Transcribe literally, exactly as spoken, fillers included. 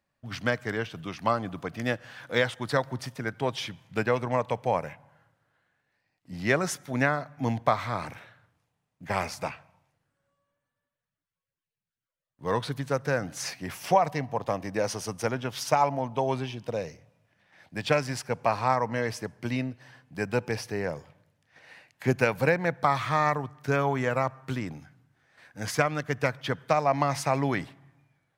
cu șmecherii ăștia, dușmanii după tine, îi ascuțeau cuțitele tot și dădeau drumul la topoare. El spunea în pahar, gazda. Vă rog să fiți atenți, e foarte important ideea asta, să înțelegeți Psalmul douăzeci și trei. Deci a zis că paharul meu este plin de dă peste el. Câtă vreme paharul tău era plin, înseamnă că te accepta la masa lui.